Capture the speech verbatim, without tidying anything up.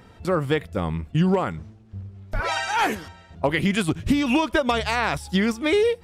is our victim. You run. Okay, he just, he looked at my ass. Excuse me?